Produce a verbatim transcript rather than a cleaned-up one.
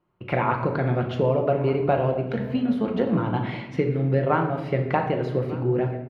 Cracco, Cannavacciuolo, Barbieri Parodi, perfino Suor Germana, se non verranno affiancati alla sua figura.